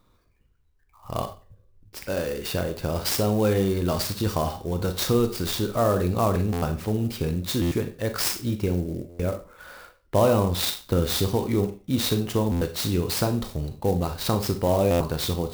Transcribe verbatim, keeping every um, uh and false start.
好，再下一条，三位老司机好，我的车子是二零二零款丰田致炫 X 一点五 L， 保养的时候用一升装的机油三桶够吗？上次保养的时候